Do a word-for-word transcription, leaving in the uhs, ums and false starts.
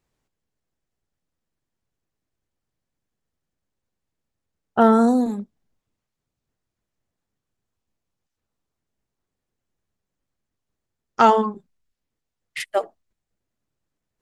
嗯，哦，是的。